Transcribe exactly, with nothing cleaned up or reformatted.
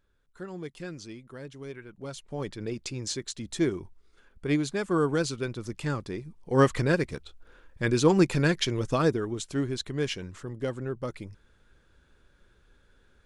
Colonel Mackenzie graduated at West Point in eighteen sixty-two, but he was never a resident of the county or of Connecticut, and his only connection with either was through his commission from Governor Buckingham.